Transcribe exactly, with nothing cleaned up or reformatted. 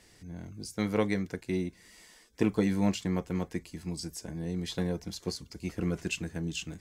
Nie? Jestem wrogiem takiej tylko i wyłącznie matematyki w muzyce, nie? I myślenia o tym w sposób taki hermetyczny, chemiczny.